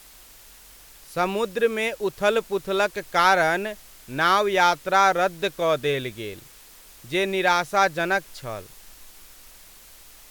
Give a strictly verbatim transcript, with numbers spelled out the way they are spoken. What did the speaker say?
समुद्रमे उथल पुथलक कारण नाव यात्रा रद्द कऽ देल गेल, जे निराशाजनक छल।